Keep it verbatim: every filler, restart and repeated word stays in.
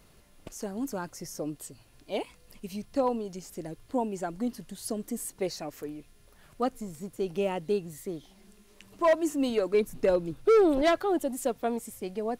So I want to ask you something. Eh? If you tell me this thing, I promise I'm going to do something special for you. What is it again, Adegze? Promise me you're going to tell me. Hmm, you're coming to this your promises again. What